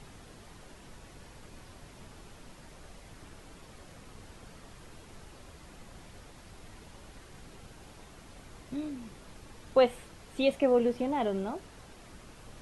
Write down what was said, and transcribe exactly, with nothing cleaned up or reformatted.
Pues sí es que evolucionaron, ¿no?